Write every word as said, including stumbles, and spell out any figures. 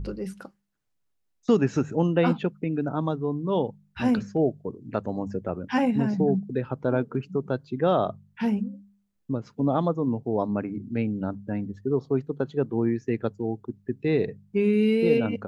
ことですか？そうです、そうです。オンラインショッピングの Amazon のなんか倉庫だと思うんですよ、多分。はいはいはい、の倉庫で働く人たちが、はい、まあそこの Amazon の方はあんまりメインになってないんですけど、そういう人たちがどういう生活を送ってて、で、なんか